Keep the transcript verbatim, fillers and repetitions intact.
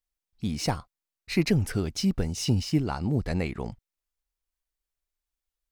以下是政策基本信息栏目的内容。